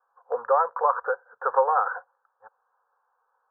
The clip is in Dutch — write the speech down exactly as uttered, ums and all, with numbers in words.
om darmklachten te verlagen.